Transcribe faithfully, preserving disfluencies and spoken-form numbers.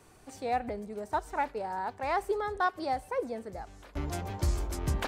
share, dan juga subscribe ya. Kreasi mantap ya, sajian sedap.